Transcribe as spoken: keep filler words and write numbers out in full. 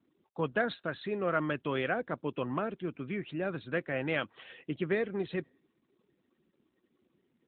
κοντά στα σύνορα με το Ιράκ από τον Μάρτιο του δύο χιλιάδες δεκαεννέα. Η κυβέρνηση